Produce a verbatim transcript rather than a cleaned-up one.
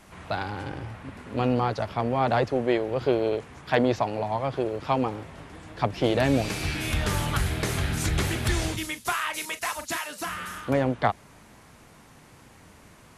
แต่มันมาจากคำว่า Right to Wheel ก็คือใครมีสองล้อก็คือเข้ามาขับขี่ได้หมดไม่จำกัด